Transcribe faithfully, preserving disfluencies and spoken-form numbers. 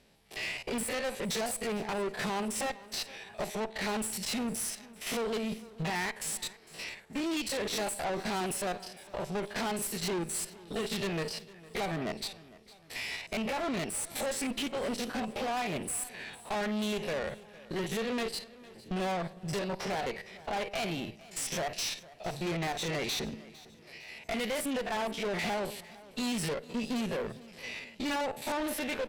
Instead of adjusting our concept of what constitutes fully vaxxed, we need to adjust our concept of what constitutes legitimate government. And governments forcing people into compliance are neither legitimate nor democratic by any stretch of the imagination. And it isn't about your health either. either. You know, pharmaceutical